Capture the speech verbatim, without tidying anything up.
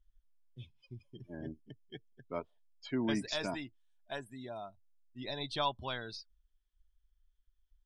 And about two weeks as, as the as the uh, the N H L players